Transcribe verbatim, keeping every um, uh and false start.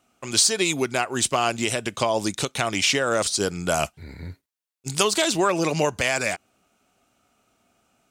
from the city would not respond. You had to call the Cook County sheriffs, and uh, mm-hmm. those guys were a little more badass.